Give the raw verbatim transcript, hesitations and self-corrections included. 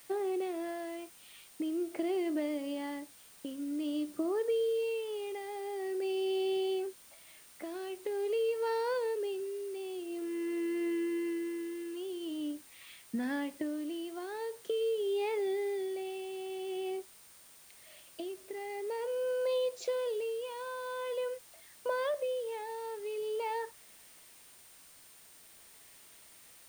നിൻ കൃപയാൽ എന്നെ പൊതിയണമേ. കാട്ടൊലിവാമെന്നെയും നീ നാട്ടൊലിവാക്കിയല്ലേ. എത്ര നന്ദി ചൊല്ലിയാലും മതിയാവില്ല.